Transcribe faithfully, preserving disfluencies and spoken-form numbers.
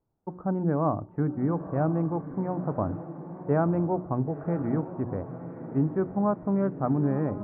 한인회와 주 뉴욕 대한민국 총영사관, 대한민국 광복회 뉴욕 지회, 민주평화통일자문회의